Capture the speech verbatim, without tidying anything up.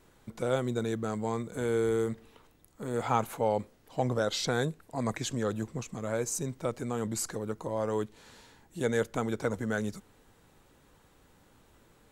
Minden évben van ö, ö, hárfa hangverseny, annak is mi adjuk most már a helyszínt, tehát én nagyon büszke vagyok arra, hogy ilyen értem, hogy a tegnapi megnyitott